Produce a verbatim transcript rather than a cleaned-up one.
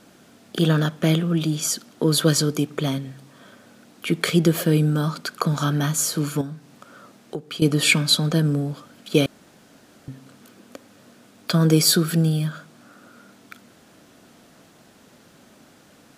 Il en appelle aux lys, aux oiseaux des plaines, du cri de feuilles mortes qu'on ramasse souvent, au pied de chansons d'amour vieilles. Tant des souvenirs,